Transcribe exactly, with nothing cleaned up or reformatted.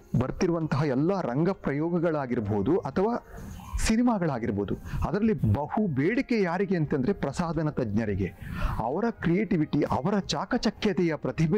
ಬರ್ತಿರುವಂತಹ ಎಲ್ಲ ರಂಗ ಪ್ರಯೋಗಗಳಾಗಿರ್ಬೋದು ಅಥವಾ ಸಿನಿಮಾಗಳಾಗಿರ್ಬೋದು, ಅದರಲ್ಲಿ ಬಹು ಬೇಡಿಕೆ ಯಾರಿಗೆ ಅಂತಂದರೆ ಪ್ರಸಾಧನ ತಜ್ಞರಿಗೆ. ಅವರ ಕ್ರಿಯೇಟಿವಿಟಿ, ಅವರ ಚಾಕಚಕ್ಯತೆಯ ಪ್ರತಿಭೆ